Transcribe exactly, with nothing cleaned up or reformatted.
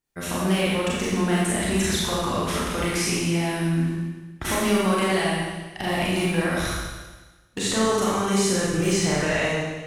Van nee, er wordt op dit moment echt niet gesproken over productie um, van nieuwe modellen uh, in Limburg. Dus stel dat de analisten het mis hebben en